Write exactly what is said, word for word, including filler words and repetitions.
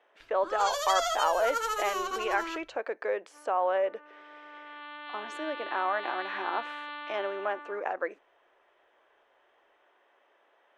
filled out our ballots, and we actually took a good solid, honestly, like an hour, an hour and a half, and we went through everything.